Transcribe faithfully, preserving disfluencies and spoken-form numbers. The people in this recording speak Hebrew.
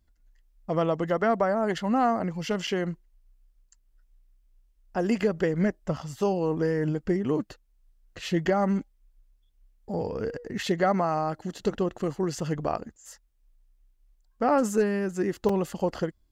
אבל לגבי הבעיה הראשונה, אני חושב שהליגה באמת תחזור לפעילות, כשגם, או, שגם הקבוצות הגדולות כבר יוכלו לשחק בארץ. ואז זה יפתור לפחות חלק